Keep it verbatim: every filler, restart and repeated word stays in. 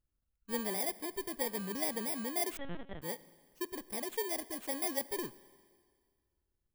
எங்களால கூப்பிட்டு போக முடியாதுன்னா முன்னாடி சொல்றது. இப்படி கடைசி நேரத்தில் சொன்னா எப்படி?